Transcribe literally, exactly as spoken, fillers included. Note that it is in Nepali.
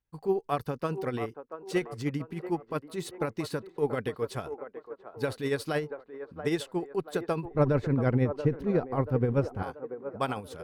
को अर्थतन्त्रले चेक जिडिपीको पच्चिस प्रतिशत ओगटेको छ, जसले यसलाई देशको उच्चतम प्रदर्शन गर्ने क्षेत्रीय अर्थव्यवस्था बनाउँछ।